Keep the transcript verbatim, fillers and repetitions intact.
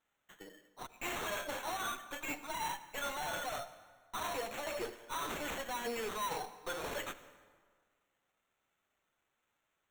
I'm fifty-nine years old, but